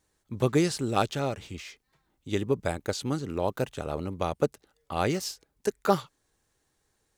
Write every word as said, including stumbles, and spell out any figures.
بہٕ گٔیس لاچار ہِش ییٚلہ بہٕ بینکس منٛز لاکر چلاونہٕ باپت آیس تہٕ کانٛہہ